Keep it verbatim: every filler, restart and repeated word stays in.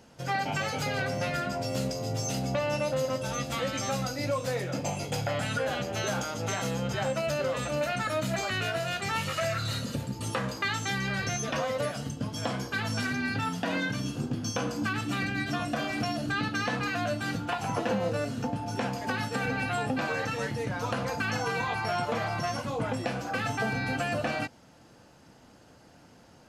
Maybe come a little later. Yeah, yeah, yeah, yeah. Go.